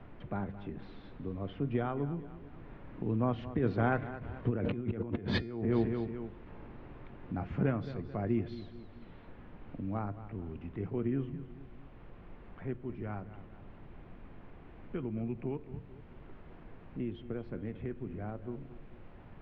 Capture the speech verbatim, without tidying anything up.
partes do nosso diálogo o nosso pesar por aquilo que aconteceu eu, na França, em Paris, um ato de terrorismo repudiado pelo mundo todo e expressamente repudiado